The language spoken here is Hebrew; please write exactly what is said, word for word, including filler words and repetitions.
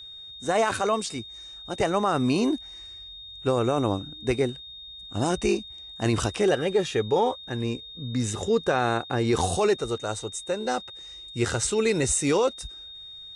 זה היה החלום שלי. אמרתי, אני לא מאמין. לא, לא, לא, דגל. אמרתי, אני מחכה לרגע שבו אני, בזכות ה- היכולת הזאת לעשות סטנדאפ, יחסו לי נסיעות